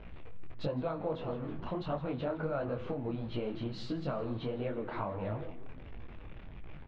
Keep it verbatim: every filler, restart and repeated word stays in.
诊断过程通常会将个案的父母意见及师长意见列入考量。